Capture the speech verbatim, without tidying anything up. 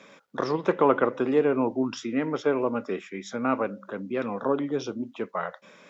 Resulta que la cartellera en alguns cinemes era la mateixa i s'anaven canviant els rotlles a mitja part.